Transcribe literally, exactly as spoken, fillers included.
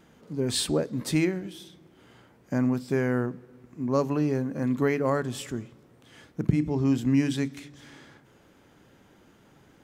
with their sweat and tears, and with their lovely and, and great artistry. The people whose music